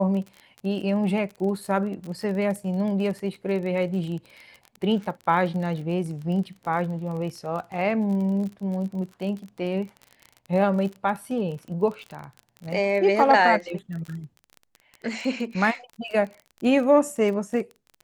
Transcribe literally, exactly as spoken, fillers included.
e, e uns recursos, sabe? Você vê assim, num dia você escrever, redigir trinta páginas, às vezes vinte páginas de uma vez só, é muito, muito, muito, tem que ter realmente paciência e gostar, né? É E falar para verdade. Deus também. Mas me diga, e você, você